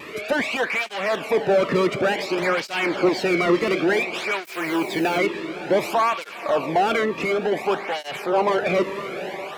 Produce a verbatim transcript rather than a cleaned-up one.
First-year Campbell head football coach Braxton Harris. I am Chris Haymeyer. We've got a great show for you tonight. The father of modern Campbell football, former head